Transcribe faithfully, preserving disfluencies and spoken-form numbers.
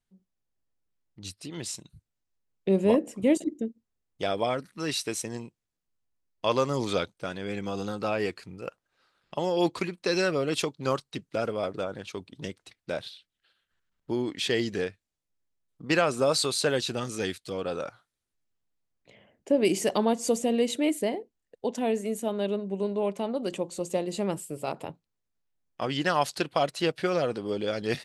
Ciddi misin? Va- Evet, gerçekten. Ya vardı da işte senin alana uzaktı, hani benim alana daha yakındı. Ama o kulüpte de böyle çok nerd tipler vardı, hani çok inek tipler. Bu şeydi. Biraz daha sosyal açıdan zayıftı orada. Tabii işte amaç sosyalleşme ise o tarz insanların bulunduğu ortamda da çok sosyalleşemezsin zaten. Abi yine after party yapıyorlardı böyle hani.